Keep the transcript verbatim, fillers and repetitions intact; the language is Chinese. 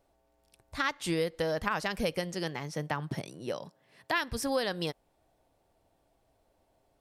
她觉得她好像可以跟这个男生当朋友，当然不是为了免